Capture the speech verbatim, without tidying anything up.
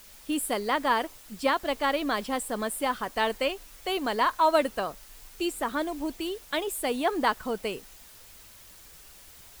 ही सल्लागार ज्या प्रकारे माझ्या समस्या हाताळते ते मला आवडतं. ती सहानुभूती आणि संयम दाखवते.